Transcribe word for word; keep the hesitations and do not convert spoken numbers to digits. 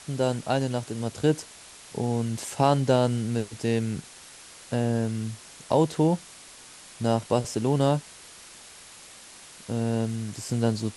dann eine Nacht in Madrid und fahren dann mit dem ähm, Auto nach Barcelona. Ähm, das sind dann so